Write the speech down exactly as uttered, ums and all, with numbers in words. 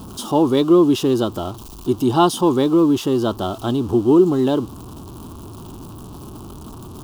हो वेगळो विशय जाता, इतिहास हो वेगळो विशय जाता आनी भुगोल म्हणल्यार